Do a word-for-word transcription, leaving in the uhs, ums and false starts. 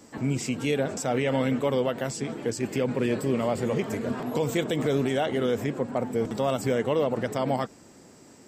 Ni siquiera sabíamos en Córdoba casi que existía un proyecto de una base logística. Con cierta incredulidad, quiero decir, por parte de toda la ciudad de Córdoba, porque estábamos